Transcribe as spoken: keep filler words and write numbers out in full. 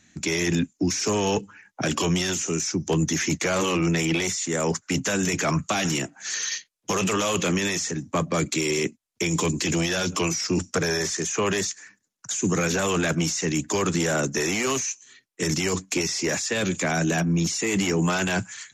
que él usó al comienzo de su pontificado de una iglesia hospital de campaña. Por otro lado, también es el Papa que, en continuidad con sus predecesores, ha subrayado la misericordia de Dios, el Dios que se acerca a la miseria humana